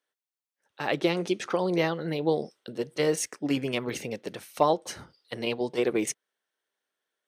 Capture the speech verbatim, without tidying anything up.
Uh, again, keep scrolling down, enable the disk, leaving everything at the default, enable database